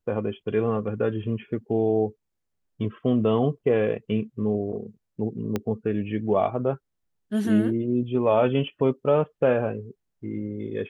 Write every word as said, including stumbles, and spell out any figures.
Serra da Estrela, na verdade, a gente ficou em Fundão, que é em- no, no, no Conselho de Guarda, Uhum. e de lá a gente foi para Serra. E a